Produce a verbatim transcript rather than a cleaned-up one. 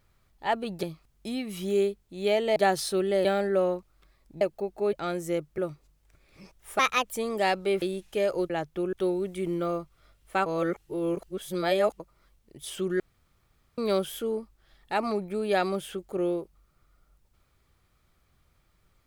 Abige ivie yele jasole yanlo koko anze plo fa atinga be ike o plateau to du nord fa ol usmayo sul nyosu amuju ya musukro